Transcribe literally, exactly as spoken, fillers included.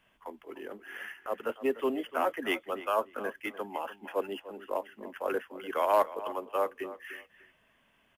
komponieren. Aber das wird so nicht dargelegt. Man sagt dann, es geht um Massenvernichtungswaffen im Falle vom Irak, oder man sagt, in